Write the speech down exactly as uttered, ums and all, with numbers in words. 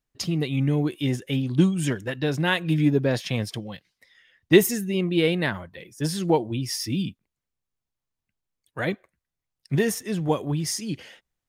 team that you know is a loser, that does not give you the best chance to win. This is the N B A nowadays. This is what we see, right? This is what we see.